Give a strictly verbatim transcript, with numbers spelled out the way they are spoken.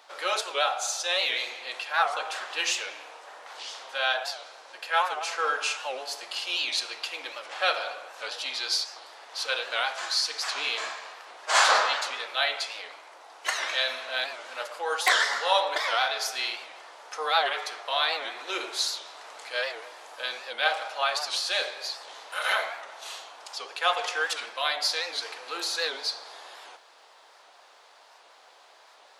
It goes without saying in Catholic tradition that the Catholic Church holds the keys to the kingdom of heaven, as Jesus said in Matthew sixteen, eighteen and nineteen. And, and, and of course, along with that is the prerogative to bind and loose, okay? And, and that applies to sins. So the Catholic Church can bind sins, it can loose sins.